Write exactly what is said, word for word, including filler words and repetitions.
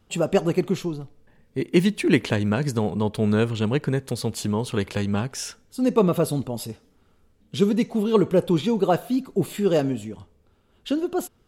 tu vas perdre quelque chose. Et évites-tu les climax dans, dans ton œuvre ? J'aimerais connaître ton sentiment sur les climax. Ce n'est pas ma façon de penser. Je veux découvrir le plateau géographique au fur et à mesure. Je ne veux pas